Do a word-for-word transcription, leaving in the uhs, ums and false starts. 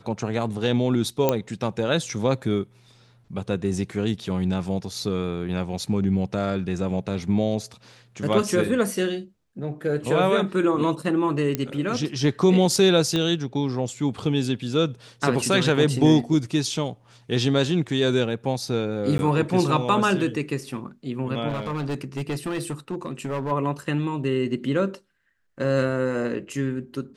Quand tu regardes vraiment le sport et que tu t'intéresses, tu vois que bah, tu as des écuries qui ont une avance, euh, une avance monumentale, des avantages monstres. Tu Et vois toi, que tu as vu c'est. la série. Donc, euh, tu as Ouais, vu ouais. un peu l'en- l'entraînement des, des J'ai pilotes. j'ai Et... commencé la série, du coup, j'en suis aux premiers épisodes. Ah, C'est bah, pour tu ça que devrais j'avais continuer. beaucoup de questions. Et j'imagine qu'il y a des réponses Ils euh, vont aux répondre questions à dans pas la mal de série. tes questions. Ouais. Ils vont répondre à pas Ouais. mal de tes questions et surtout quand tu vas voir l'entraînement des, des pilotes, euh, tu